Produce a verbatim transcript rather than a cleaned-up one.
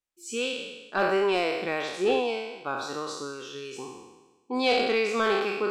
Сей отгоняет рождение во взрослую жизнь. Некоторые из маленьких